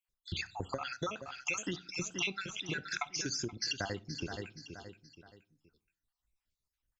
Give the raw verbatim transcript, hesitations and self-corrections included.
Ich hoffe, dass ich das nicht in der Praxis so gestalten, gestalten, gestalten, gestalten.